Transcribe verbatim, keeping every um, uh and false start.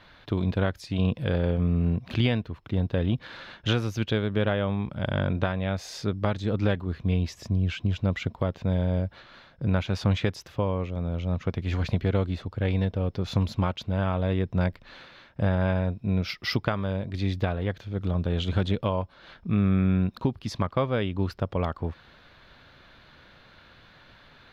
tu interakcji klientów, klienteli, że zazwyczaj wybierają dania z bardziej odległych miejsc niż, niż na przykład nasze sąsiedztwo, że, że na przykład jakieś właśnie pierogi z Ukrainy to, to są smaczne, ale jednak szukamy gdzieś dalej. Jak to wygląda, jeżeli chodzi o kubki smakowe i gusta Polaków?